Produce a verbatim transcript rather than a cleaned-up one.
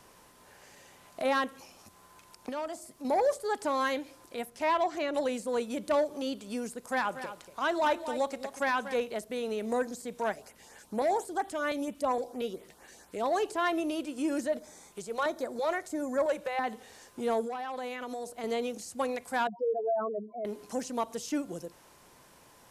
And notice most of the time, if cattle handle easily, you don't need to use the crowd, crowd gate. gate. I like I to like look to at look the crowd at the gate as being the emergency brake. Most of the time, you don't need it. The only time you need to use it is you might get one or two really bad, you know, wild animals, and then you swing the crowd gate around and, and push them up the chute with it.